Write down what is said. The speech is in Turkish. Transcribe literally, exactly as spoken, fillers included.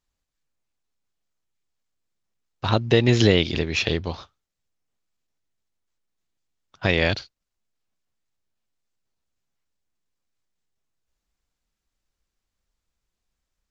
Daha denizle ilgili bir şey bu. Hayır.